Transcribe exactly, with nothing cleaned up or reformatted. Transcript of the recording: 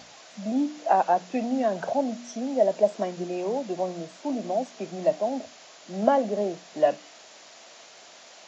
Lee a, a tenu un grand meeting à la place Mendeleo devant une foule immense qui est venue l'attendre, malgré la